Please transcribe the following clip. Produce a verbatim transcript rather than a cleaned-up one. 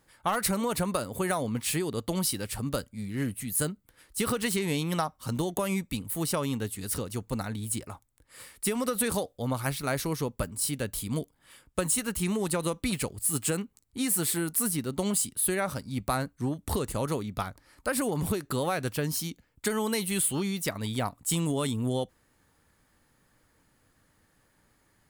而沉没成本会让我们持有的东西的成本与日俱增。结合这些原因呢，很多关于禀赋效应的决策就不难理解了。节目的最后，我们还是来说说本期的题目。本期的题目叫做敝帚自珍，意思是自己的东西虽然很一般，如破笤帚一般，但是我们会格外的珍惜。正如那句俗语讲的一样，金窝银窝。